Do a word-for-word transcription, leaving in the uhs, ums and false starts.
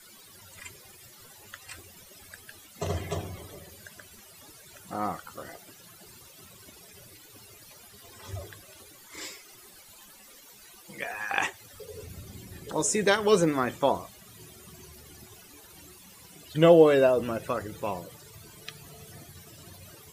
Ah, crap. Ah. Well, see, that wasn't my fault. There's no way that was my fucking fault.